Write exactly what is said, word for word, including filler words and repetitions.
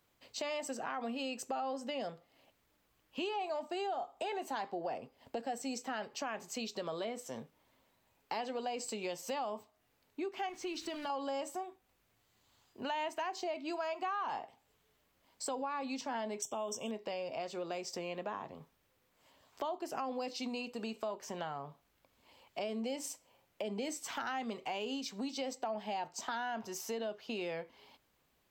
chances are when he exposed them, he ain't gonna feel any type of way because he's t- trying to teach them a lesson. As it relates to yourself, you can't teach them no lesson. Last I checked, you ain't God. So why are you trying to expose anything as it relates to anybody? Focus on what you need to be focusing on. And this, in this time and age, we just don't have time to sit up here